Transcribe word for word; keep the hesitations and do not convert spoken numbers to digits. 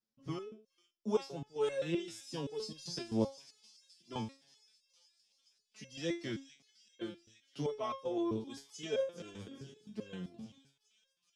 peu où est-ce qu'on pourrait aller si on continue sur cette voie. Donc, tu disais que euh, toi, par rapport au, au style euh, de,